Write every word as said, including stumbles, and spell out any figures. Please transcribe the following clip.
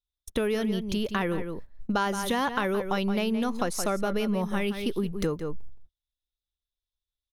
স্তৰীয় নীতি আৰু বাজৰা আৰু অন্যান্য শস্যৰ বাবে মহাঋষি উদ্যোগ